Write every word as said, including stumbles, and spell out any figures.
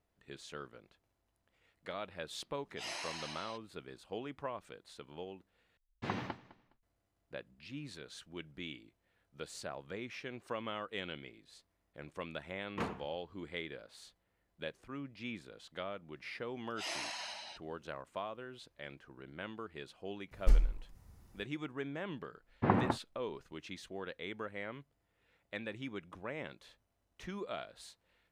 his servant. God has spoken from the mouths of his holy prophets of old that Jesus would be the salvation from our enemies and from the hands of all who hate us, that through Jesus God would show mercy towards our fathers and to remember his holy covenant, that he would remember this oath which he swore to Abraham, and that he would grant to us